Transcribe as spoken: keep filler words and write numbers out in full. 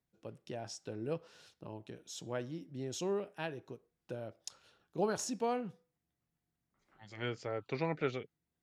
podcast-là. Donc, soyez bien sûr à l'écoute. Euh, gros merci, Paul. C'est toujours un plaisir.